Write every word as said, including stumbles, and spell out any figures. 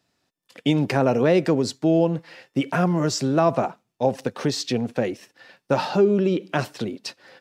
In Caleruega was born the amorous lover of the Christian faith, the holy athlete